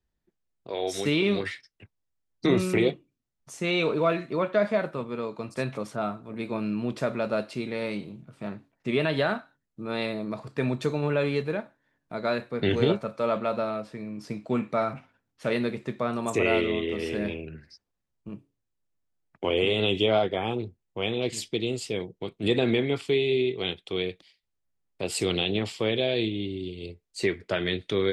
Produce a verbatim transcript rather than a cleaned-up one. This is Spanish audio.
O muy, muy, Sí, muy frío. mm, sí, igual, igual trabajé harto, pero contento, o sea, volví con mucha plata a Chile y al final, si bien allá me, me ajusté mucho como en la billetera, acá después pude Ujú. gastar toda la plata sin, sin culpa, sabiendo que estoy pagando más barato, entonces, Sí. mm, Bueno, qué bacán. Buena la mm, experiencia. Yo también me fui, bueno, estuve casi un año fuera y sí, también